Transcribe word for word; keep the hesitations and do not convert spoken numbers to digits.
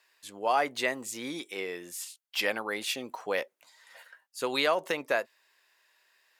Why Gen Z is Generation Quit. So we all think that